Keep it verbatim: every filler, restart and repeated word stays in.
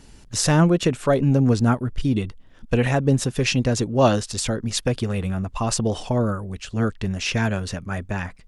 The sound which had frightened them was not repeated, but it had been sufficient as it was to start me speculating on the possible horror which lurked in the shadows at my back.